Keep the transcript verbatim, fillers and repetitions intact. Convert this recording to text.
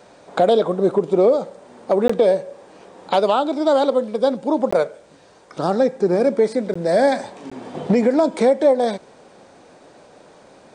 கடையில் கொண்டு போய் கொடுத்துரு அப்படின்ட்டு அதை வாங்குறதுக்கு தான் வேலை பண்ணிட்டு தான் ப்ரூவ் பண்ணுறாரு. நான்லாம் இத்தனை நேரம் பேசிகிட்டு இருந்தேன், நீங்கள்லாம் கேட்டேன்.